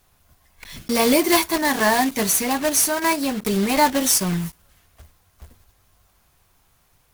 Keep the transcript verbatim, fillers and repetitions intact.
La letra está narrada en tercera persona y en primera persona.